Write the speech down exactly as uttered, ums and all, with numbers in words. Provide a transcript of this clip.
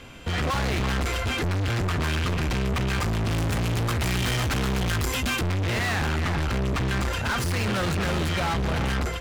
Yeah, I've seen those nose goblins.